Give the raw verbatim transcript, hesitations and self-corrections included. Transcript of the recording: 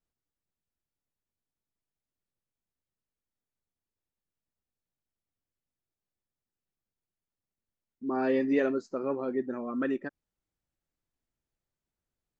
ما هي دي انا مستغربها جدا، هو عمال يكمل.